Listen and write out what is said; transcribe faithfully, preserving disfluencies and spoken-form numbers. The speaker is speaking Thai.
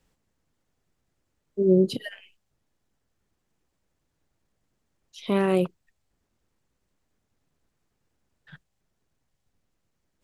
อืมใช่ใช่